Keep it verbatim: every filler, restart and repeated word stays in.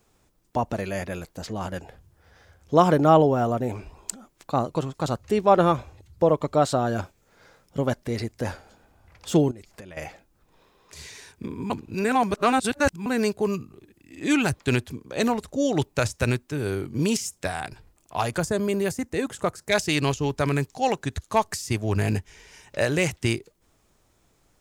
paperilehdelle tässä Lahden, Lahden alueella, niin kasattiin vanha porukka kasaa ja ruvettiin sitten suunnittelemaan. Mä olin niin kuin yllättynyt, en ollut kuullut tästä nyt mistään aikaisemmin, ja sitten yksi kaksi käsiin osuu tämmöinen kolmekymmentäkaksi-sivuinen lehti